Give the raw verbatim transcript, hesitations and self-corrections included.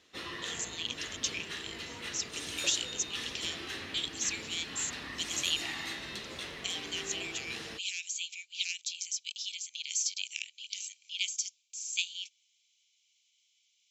easily into the trap of servant leadership as we become not the servants, but the Savior. Um, and that's not our job. We have a Savior. We have Jesus. He doesn't need us to do that. He doesn't need us to save.